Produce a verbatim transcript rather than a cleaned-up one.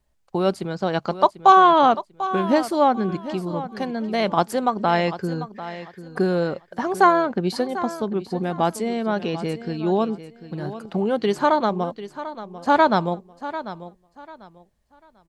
보여지면서 약간 떡밥을 회수하는 느낌으로 막 했는데 마지막 나의 그, 그 항상 그 미션 임파서블 보면 마지막에 이제 그 요원 뭐냐 그 동료들이 살아남아 살아남아 살아남아